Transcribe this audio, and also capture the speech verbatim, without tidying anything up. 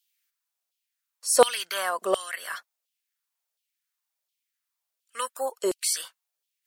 Soli Deo Gloria. Luku yksi.